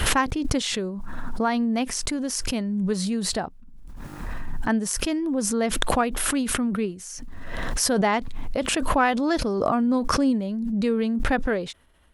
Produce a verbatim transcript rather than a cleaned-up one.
fatty tissue lying next to the skin was used up, and the skin was left quite free from grease, so that it required little or no cleaning during preparation.